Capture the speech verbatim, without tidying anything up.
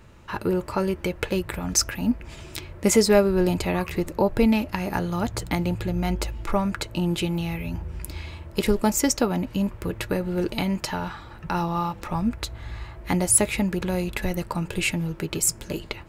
we'll call it the playground screen. This is where we will interact with OpenAI a lot and implement prompt engineering. It will consist of an input where we will enter our prompt and a section below it where the completion will be displayed.